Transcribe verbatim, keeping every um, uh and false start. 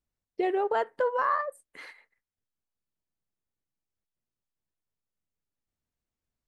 Ya no aguanto más.